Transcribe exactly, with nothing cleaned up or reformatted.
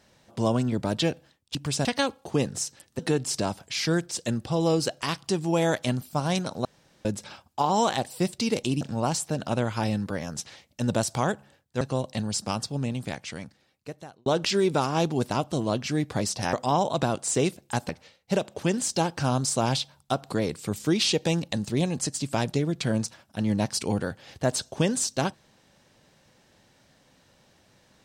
Blowing your budget? two percent. Check out Quince, the good stuff, shirts and polos, activewear, and fine goods, all at fifty to eighty less than other high-end brands. And the best part? They're ethical and responsible manufacturing. Get that luxury vibe without the luxury price tag. They're all about safe, ethical. Hit up quince.com slash upgrade for free shipping and three sixty-five day returns on your next order. That's quince dot com.